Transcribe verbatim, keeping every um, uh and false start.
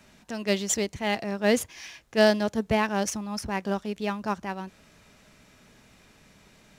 Donc, je suis très heureuse que notre Père, son nom soit glorifié encore davantage.